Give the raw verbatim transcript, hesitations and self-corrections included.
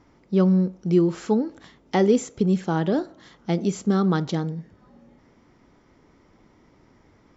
Yong Lew Foong, Alice Pennefather and Ismail Marjan